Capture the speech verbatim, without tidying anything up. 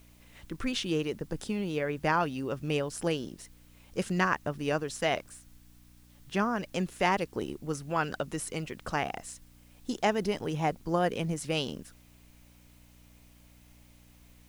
depreciated the pecuniary value of male slaves, if not of the other sex. John emphatically was one of this injured class. He evidently had blood in his veins.